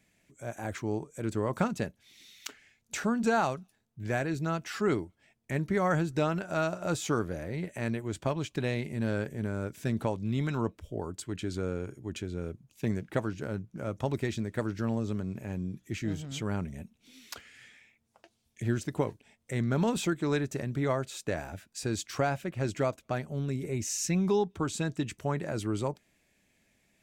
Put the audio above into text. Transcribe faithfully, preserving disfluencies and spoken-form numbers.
uh, actual editorial content. Turns out that is not true. N P R has done a, a survey, and it was published today in a in a thing called Nieman Reports, which is a which is a thing that covers a, a publication that covers journalism and, and issues mm-hmm. surrounding it. Here's the quote. A memo circulated to N P R staff says traffic has dropped by only a single percentage point as a result